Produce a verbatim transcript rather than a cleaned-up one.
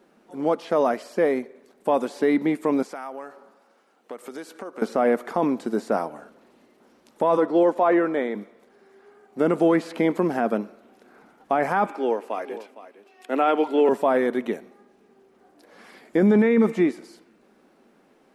And what shall I say? Father, save me from this hour. But for this purpose I have come to this hour. Father, glorify your name. Then a voice came from heaven. I have glorified it, and I will glorify it again. In the name of Jesus.